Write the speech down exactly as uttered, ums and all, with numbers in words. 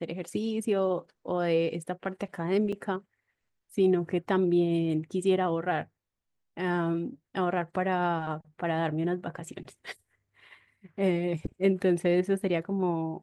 hacer ejercicio o de esta parte académica, sino que también quisiera ahorrar, um, ahorrar para, para darme unas vacaciones. Eh, entonces eso sería como